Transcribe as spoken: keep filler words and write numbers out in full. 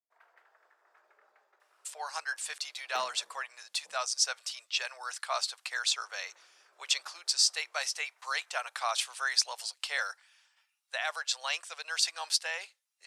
four hundred fifty-two dollars according to the two thousand seventeen Genworth Cost of Care Survey, which includes a state-by-state breakdown of costs for various levels of care. The average length of a nursing home stay